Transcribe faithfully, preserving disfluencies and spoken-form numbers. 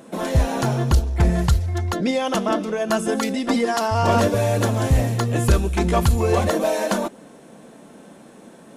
Me and my brother say me di bia.